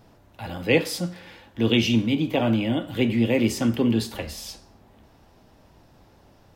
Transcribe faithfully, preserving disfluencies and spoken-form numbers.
A l'inverse, le régime méditerranéen réduirait les symptômes de stress.